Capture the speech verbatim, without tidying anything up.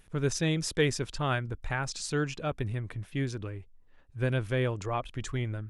For the same space of time the past surged up in him confusedly, then a veil dropped between them.